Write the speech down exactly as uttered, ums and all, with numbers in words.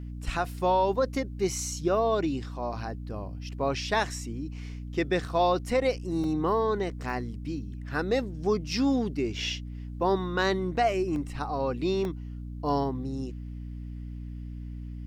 تفاوت بسیاری خواهد داشت با شخصی که به خاطر ایمان قلبی همه وجودش با منبع این تعالیم آمیخته